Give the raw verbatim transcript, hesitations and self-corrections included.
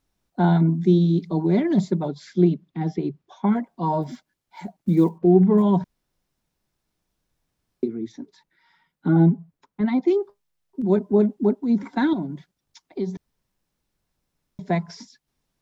um, the awareness about sleep as a part of your overall recent. Um, and I think what what what we found is that it affects